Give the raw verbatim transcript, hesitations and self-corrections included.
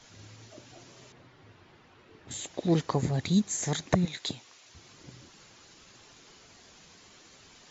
Сколько варить сардельки?